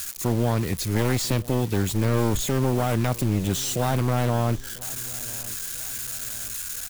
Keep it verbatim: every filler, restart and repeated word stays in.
For one, it's very simple. There's no servo wire, nothing. You just slide them right on.